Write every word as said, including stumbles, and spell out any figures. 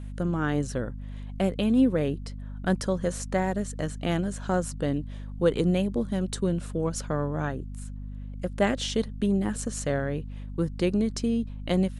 the miser, at any rate until his status as Anna's husband would enable him to enforce her rights. If that should be necessary, with dignity and